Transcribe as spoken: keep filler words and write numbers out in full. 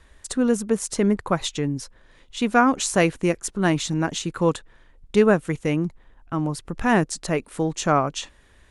To Elizabeth's timid questions, she vouchsafed the explanation that she could do everything and was prepared to take full charge.